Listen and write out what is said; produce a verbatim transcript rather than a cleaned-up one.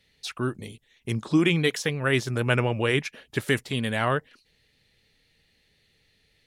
scrutiny, including Nixon raising the minimum wage to fifteen an hour.